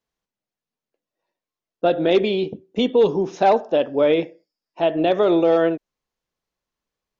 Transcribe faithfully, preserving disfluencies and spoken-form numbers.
But maybe people who felt that way had never learned